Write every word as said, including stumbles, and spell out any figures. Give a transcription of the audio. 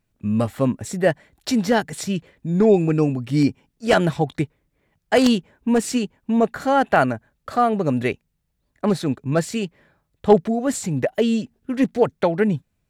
ꯃꯐꯝ ꯑꯁꯤꯗ ꯆꯤꯟꯖꯥꯛ ꯑꯁꯤ ꯅꯣꯡꯃ-ꯅꯣꯡꯃꯒꯤ ꯌꯥꯝꯅ ꯍꯥꯎꯇꯦ꯫ ꯑꯩ ꯃꯁꯤ ꯃꯈꯥ ꯇꯥꯅ ꯈꯥꯡꯕ ꯉꯝꯗ꯭ꯔꯦ, ꯑꯃꯁꯨꯡ ꯃꯁꯤ ꯊꯧꯄꯨꯕꯁꯤꯡꯗ ꯑꯩ ꯔꯤꯄꯣꯔꯠ ꯇꯧꯔꯅꯤ꯫